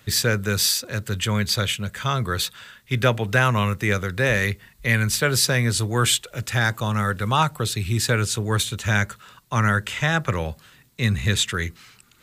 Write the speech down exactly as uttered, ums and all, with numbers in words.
He said this at the joint session of Congress. He doubled down on it the other day, and instead of saying it's the worst attack on our democracy, he said it's the worst attack on our capital in history.